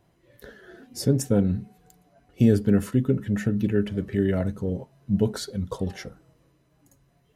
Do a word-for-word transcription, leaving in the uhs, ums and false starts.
Since then, he has been a frequent contributor to the periodical "Books and Culture".